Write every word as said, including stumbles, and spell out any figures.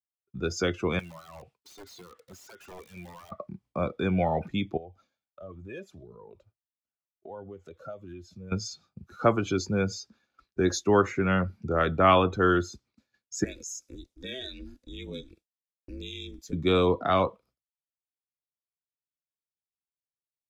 the sexual immoral, sexual, sexual immoral, uh, immoral people of this world, or with the covetousness, covetousness, the extortioner, the idolaters, since then you would need to go out